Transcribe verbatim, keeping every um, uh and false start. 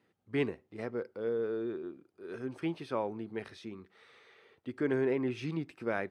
binnen. Die hebben uh, hun vriendjes al niet meer gezien. Die kunnen hun energie niet kwijt.